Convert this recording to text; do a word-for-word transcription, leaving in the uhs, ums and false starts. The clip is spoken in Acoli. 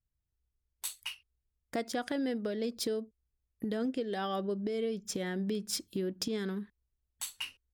Kacokke me bole cob dong kiloko bedo ceng abic i otyeno.